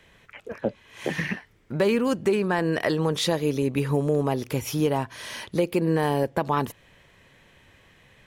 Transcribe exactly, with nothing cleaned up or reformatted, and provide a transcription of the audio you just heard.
بيروت دايما المنشغلة بهموم الكثيرة، لكن طبعا